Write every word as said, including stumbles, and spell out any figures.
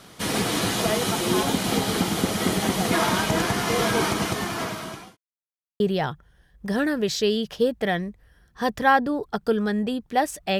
area, घण विषयी खेत्रनि, हथरादू अकुलमंदी प्लस